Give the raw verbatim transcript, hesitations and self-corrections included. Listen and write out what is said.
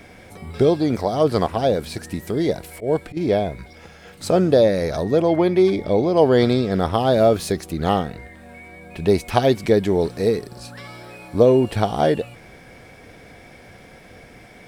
Building clouds and a high of sixty-three at four p m Sunday, a little windy, a little rainy, and a high of sixty-nine. Today's tide schedule is low tide